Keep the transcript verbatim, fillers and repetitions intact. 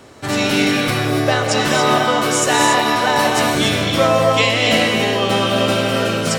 Bouncing off of the sidelines of you broken words.